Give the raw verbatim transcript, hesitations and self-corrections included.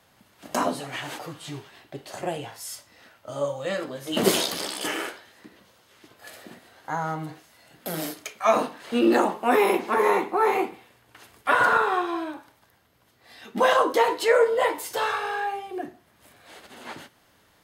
Bowser, how could you betray us? Oh, well, was he... Um... Oh, no! Ah! We'll get you next time!